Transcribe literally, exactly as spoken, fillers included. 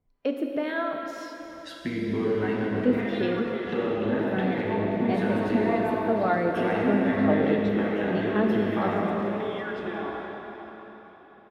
It's about Speedbird this kid, right? And his parents are worried he's going to college, and he has this office